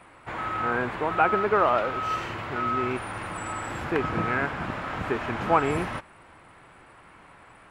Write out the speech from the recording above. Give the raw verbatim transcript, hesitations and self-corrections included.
And it's going back in the garage in the station here. Station twenty.